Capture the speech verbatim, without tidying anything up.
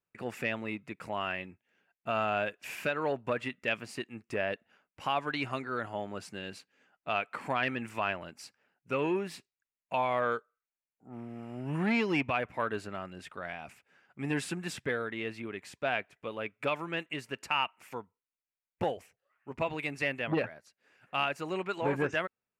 family decline, uh, federal budget deficit and debt, poverty, hunger, and homelessness, uh, crime and violence. Those are really bipartisan on this graph. I mean, there's some disparity as you would expect, but like government is the top for both Republicans and Democrats. Yeah. Uh, it's a little bit lower just, for Democrats.